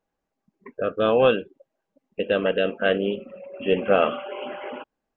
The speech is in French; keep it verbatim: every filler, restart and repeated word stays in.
La parole est à Madame Annie Genevard.